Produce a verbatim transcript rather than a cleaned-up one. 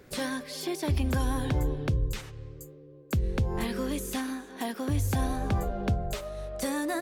첫 시작인 걸 알고 있어 알고 있어